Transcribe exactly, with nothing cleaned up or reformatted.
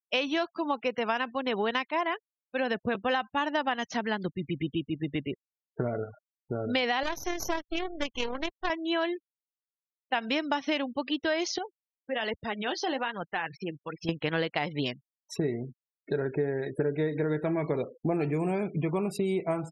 ellos como que te van a poner buena cara, pero después por la espalda van a estar hablando pipi, pipi, pipi, pipi. Claro, claro. Me da la sensación de que un español también va a hacer un poquito eso, pero al español se le va a notar cien por ciento que no le caes bien. Sí, creo que creo que creo que estamos de acuerdo. Bueno, yo una vez, yo conocí